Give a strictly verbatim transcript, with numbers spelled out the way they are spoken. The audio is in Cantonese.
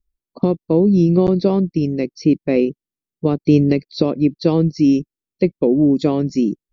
確保已安裝電力設備或電力作業裝置的保護裝置